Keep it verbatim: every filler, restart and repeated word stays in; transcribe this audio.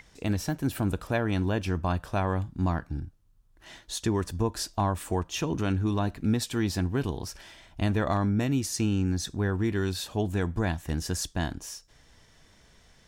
In a sentence from the Clarion Ledger by Clara Martin, Stewart's books are for children who like mysteries and riddles, and there are many scenes where readers hold their breath in suspense.